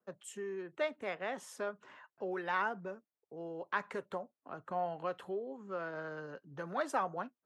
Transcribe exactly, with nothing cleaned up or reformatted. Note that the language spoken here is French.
Tu t'intéresses aux labs, aux hackathons, heu, qu'on retrouve, heu, de moins en moins.